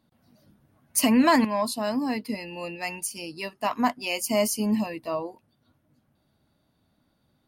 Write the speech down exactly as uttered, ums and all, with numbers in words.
請問我想去屯門泳池要搭乜嘢車先去到